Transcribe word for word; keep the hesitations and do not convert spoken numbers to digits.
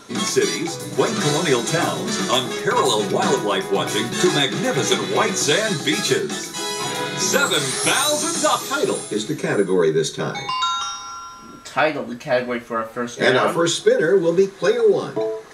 In cities, quaint colonial towns, unparalleled wildlife watching to magnificent white sand beaches. seven thousand dollars. Title is the category this time. Title, the category for our first round. And our first spinner will be player one.